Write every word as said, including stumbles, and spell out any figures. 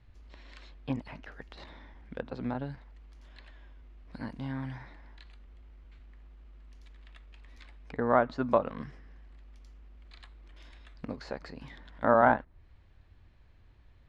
inaccurate, but it doesn't matter. Put that down. Go right to the bottom. Looks sexy. Alright.